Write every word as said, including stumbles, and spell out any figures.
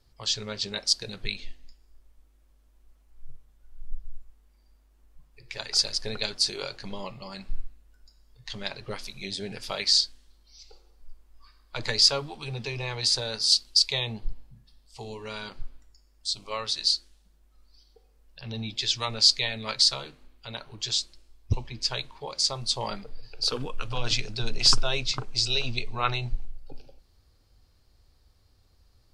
I should imagine that's going to be okay. So it's going to go to a command line and come out of the graphic user interface. Okay, so what we're going to do now is uh, scan for uh, some viruses, and then you just run a scan like so, and that will just probably take quite some time. So what I advise you to do at this stage is leave it running